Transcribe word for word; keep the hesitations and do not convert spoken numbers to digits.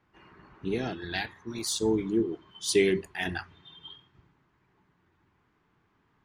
"Here, let me show you," said Anna.